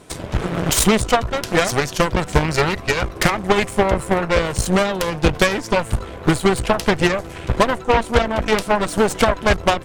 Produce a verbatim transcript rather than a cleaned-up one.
Swiss chocolate, yeah. Swiss chocolate from Zurich, yeah. Can't wait for, for the smell and the taste of the Swiss chocolate here. But of course we are not here for the Swiss chocolate, but